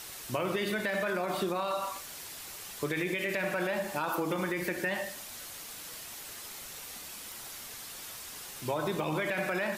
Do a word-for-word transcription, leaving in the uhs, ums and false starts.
भरुचेश्वर temple Lord Shiva को dedicated temple है, आप फोटो में देख सकते हैं। बहुत ही भव्य टेम्पल है।